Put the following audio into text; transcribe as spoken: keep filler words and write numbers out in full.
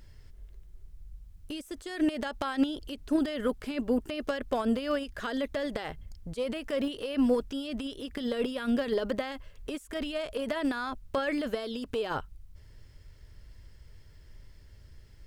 इस झरने दा पानी इत्थूं दे रुक्खें बूह्टें पर पौंदे होई ख'ल्ल ढलदा ऐ, जेह्‌दे करी एह् मोतियें दी इक लड़ी आंह्गर लभदा ऐ, इस करियै एह्‌दा नांऽ पर्ल वैली पेआ।